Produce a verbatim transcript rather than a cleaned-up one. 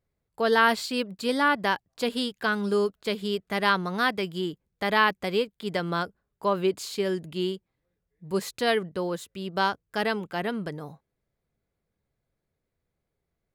ꯀꯣꯂꯥꯁꯤꯕ ꯖꯤꯂꯥꯗ ꯆꯍꯤ ꯀꯥꯡꯂꯨꯞ ꯆꯍꯤ ꯇꯔꯥꯃꯉꯥꯗꯒꯤ ꯇꯔꯥꯇꯔꯦꯠꯀꯤꯗꯃꯛ ꯀꯣꯚꯤꯠꯁꯤꯜꯗꯒꯤ ꯕꯨꯁꯇꯔ ꯗꯣꯖ ꯄꯤꯕ ꯀꯔꯝ ꯀꯔꯝꯕꯅꯣ?